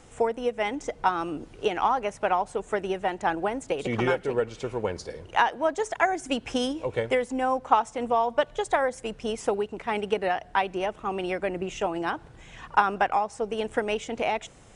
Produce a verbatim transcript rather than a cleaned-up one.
for the event um, in August, but also for the event on Wednesday. So to you come do have to register for Wednesday? Uh, well, just R S V P. Okay. There's no cost involved, but just R S V P so we can kind of get an idea of how many are going to be showing up, um, but also the information to actually